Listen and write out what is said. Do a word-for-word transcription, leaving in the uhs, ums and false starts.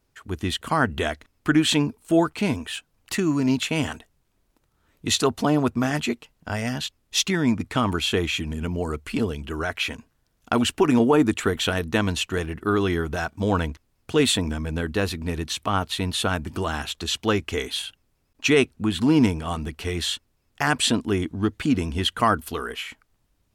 with his card deck, producing four kings, two in each hand. "You still playing with magic?" I asked, steering the conversation in a more appealing direction. I was putting away the tricks I had demonstrated earlier that morning, placing them in their designated spots inside the glass display case. Jake was leaning on the case, absently repeating his card flourish.